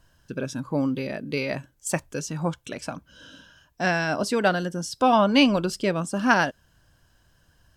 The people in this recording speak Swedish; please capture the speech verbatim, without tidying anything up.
recension, det, det sätter sig hårt liksom. Uh, och så gjorde han en liten spaning och då skrev han så här.